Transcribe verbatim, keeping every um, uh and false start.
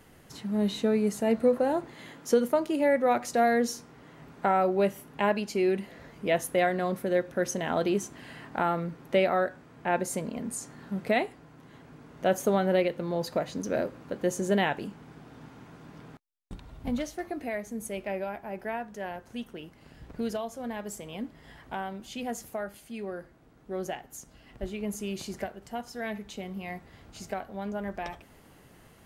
Do you want to show you a side profile? So the funky-haired rock stars uh, with Abbitude, yes, they are known for their personalities. Um, they are Abyssinians, okay? That's the one that I get the most questions about, but this is an Abbey. And just for comparison's sake, I, got, I grabbed uh, Pleakley, who's also an Abyssinian. Um, she has far fewer rosettes. As you can see, she's got the tufts around her chin here. She's got ones on her back.